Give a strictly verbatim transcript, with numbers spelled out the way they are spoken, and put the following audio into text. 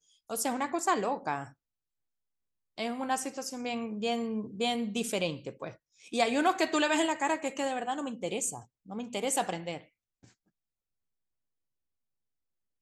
O sea, es una cosa loca. Es una situación bien, bien, bien diferente, pues. Y hay unos que tú le ves en la cara que es que de verdad no me interesa, no me interesa aprender.